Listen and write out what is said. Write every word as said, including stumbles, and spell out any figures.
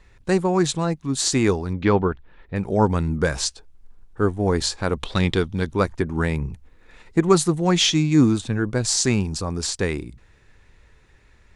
They've always liked Lucille and Gilbert and Ormond best." Her voice had a plaintive, neglected ring. It was the voice she used in her best scenes on the stage.